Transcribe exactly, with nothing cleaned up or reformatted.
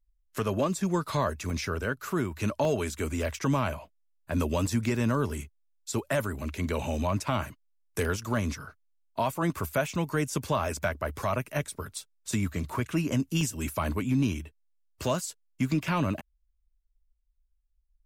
For the ones who work hard to ensure their crew can always go the extra mile, and the ones who get in early so everyone can go home on time, there's Grainger, offering professional-grade supplies backed by product experts so you can quickly and easily find what you need. Plus, you can count on